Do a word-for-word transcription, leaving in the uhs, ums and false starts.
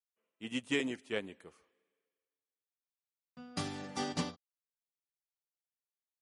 и детей нефтяников.